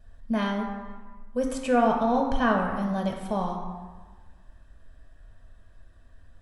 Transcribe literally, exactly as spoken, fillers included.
Now, withdraw all power and let it fall.